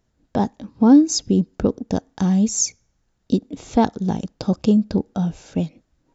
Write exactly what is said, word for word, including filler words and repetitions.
But once we broke the ice IT felt like talking to A friend